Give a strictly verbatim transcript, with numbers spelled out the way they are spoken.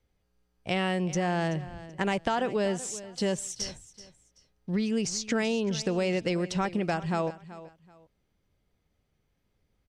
And, uh, and I thought it was just really strange the way that they were talking about how